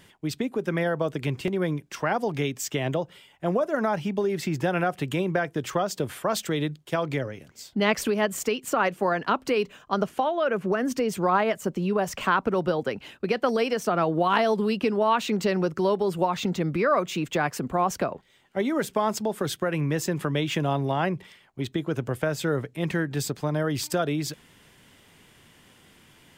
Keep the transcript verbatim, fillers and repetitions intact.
We speak with the mayor about the continuing Travelgate scandal and whether or not he believes he's done enough to gain back the trust of frustrated Calgarians. Next, we head stateside for an update on the fallout of Wednesday's riots at the U S Capitol building. We get the latest on a wild week in Washington with Global's Washington Bureau Chief Jackson Proskow. Are you responsible for spreading misinformation online? We speak with a professor of interdisciplinary studies.